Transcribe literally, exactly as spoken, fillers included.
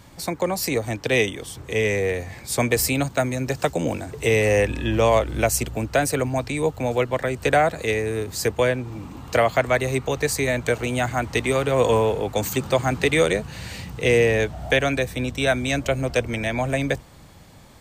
Son conocidos entre ellos, eh, son vecinos también de esta comuna. Eh, lo, las circunstancias, los motivos, como vuelvo a reiterar, eh, se pueden trabajar varias hipótesis entre riñas anteriores o, o conflictos anteriores, eh, pero en definitiva, mientras no terminemos la investigación,